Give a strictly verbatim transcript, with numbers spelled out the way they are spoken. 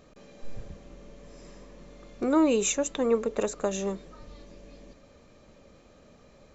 ну и еще что нибудь расскажи